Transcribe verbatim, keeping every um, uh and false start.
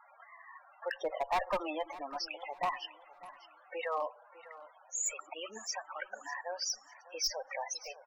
porque tratar con ella tenemos que tratar, pero sentirnos afortunados es otro aspecto.